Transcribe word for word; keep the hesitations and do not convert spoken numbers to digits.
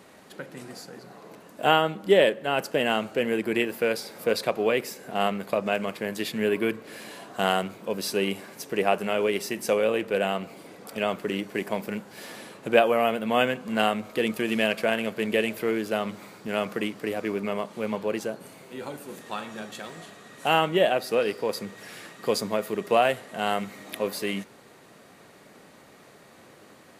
expecting this season? Um, yeah, no, it's been um, been really good here the first first couple of weeks. Um, the club made my transition really good. Um, obviously, it's pretty hard to know where you sit so early, but um, you know, I'm pretty pretty confident about where I am at the moment, and um, getting through the amount of training I've been getting through is, um, you know, I'm pretty pretty happy with my, where my body's at. Are you hopeful of playing that challenge? Um, yeah, absolutely. Of course, I'm, of course, I'm hopeful to play. Um, obviously.